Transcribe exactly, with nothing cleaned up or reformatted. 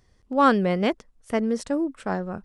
One minute, said Mister Hoopdriver.